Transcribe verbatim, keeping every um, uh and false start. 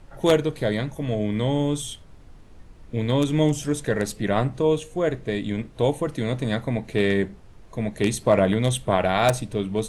recuerdo que habían como unos unos monstruos que respiraban todos fuerte y un, todo fuerte y uno tenía como que como que dispararle unos parásitos. ¿Vos